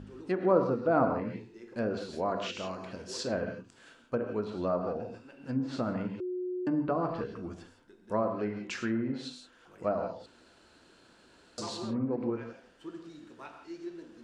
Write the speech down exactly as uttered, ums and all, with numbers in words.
It was a valley, as Watchdog had said, but it was level and sunny and dotted with broadleaf trees, well, mingled with